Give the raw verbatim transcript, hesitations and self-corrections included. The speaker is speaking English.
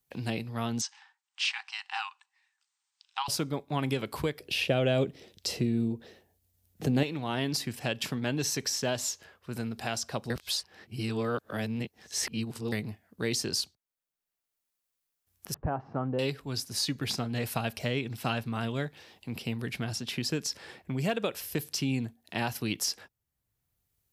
Night and Runs. Check it out. I also want to give a quick shout out to the Nighton Lions, who've had tremendous success within the past couple of years in the ski races. This past Sunday was the Super Sunday five K and five miler in Cambridge, Massachusetts, and we had about fifteen athletes